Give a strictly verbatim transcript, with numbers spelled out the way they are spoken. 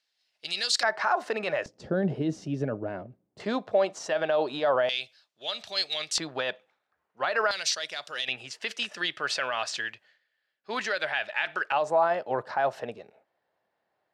And you know, Scott, Kyle Finnegan has turned his season around. two point seven oh E R A, one point one two whip, right around a strikeout per inning. He's fifty-three percent rostered. Who would you rather have, Adbert Alzolay or Kyle Finnegan?